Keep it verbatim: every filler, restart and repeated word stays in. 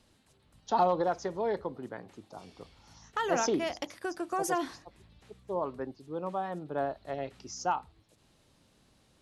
Ciao, grazie a voi e complimenti intanto. Allora, eh sì, che, che, che cosa... Tutto al ventidue novembre e chissà,